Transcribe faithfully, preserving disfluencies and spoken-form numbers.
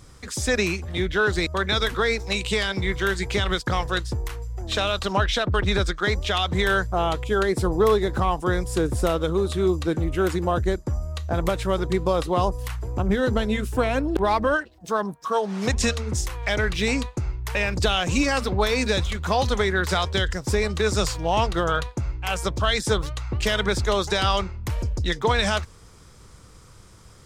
City, New Jersey, for another great N E C A N New Jersey Cannabis Conference. Shout out to Mark Shepard. He does a great job here. Uh, curates a really good conference. It's uh, the who's who of the New Jersey market and a bunch of other people as well. I'm here with my new friend, Robert from Promittance Energy. And uh, he has a way that you cultivators out there can stay in business longer as the price of cannabis goes down. You're going to have